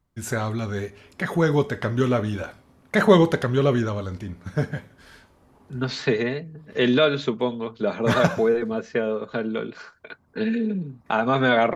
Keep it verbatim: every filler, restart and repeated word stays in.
Y se habla de ¿qué juego te cambió la vida? ¿Qué juego te cambió la vida, Valentín? No sé, el LOL supongo, la verdad jugué demasiado al LOL. Además me agarró